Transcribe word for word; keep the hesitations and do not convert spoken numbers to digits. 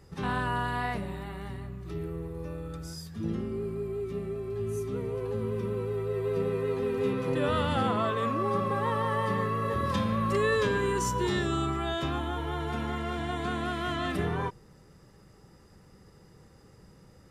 I am your sweet, sweet darling woman. Do you still run?